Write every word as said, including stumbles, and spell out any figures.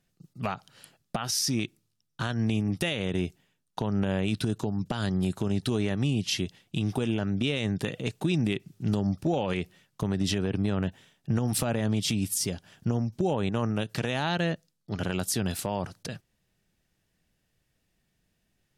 va, passi anni interi con i tuoi compagni, con i tuoi amici, in quell'ambiente, e quindi non puoi, come diceva Ermione, non fare amicizia, non puoi non creare una relazione forte.